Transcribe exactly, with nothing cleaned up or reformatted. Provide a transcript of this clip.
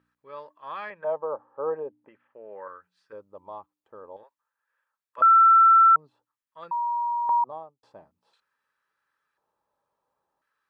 Well, I never heard it before, said the Mock Turtle, but it sounds un- nonsense.